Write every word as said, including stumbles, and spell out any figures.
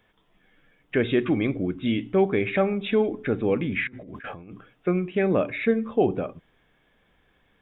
这些著名古迹都给商丘这座历史古城增添了深厚的